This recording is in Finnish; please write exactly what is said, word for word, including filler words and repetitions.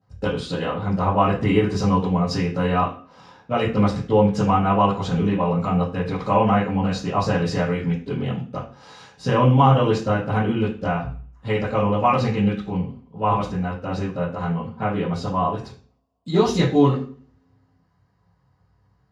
ja häntä vaadittiin irtisanoutumaan siitä ja välittömästi tuomitsemaan nämä valkoisen ylivallan kannattajat, jotka on aika monesti aseellisia ryhmittymiä, mutta se on mahdollista, että hän yllyttää heitä kadulle, varsinkin nyt, kun vahvasti näyttää siltä, että hän on häviämässä vaalit. Jos ja kun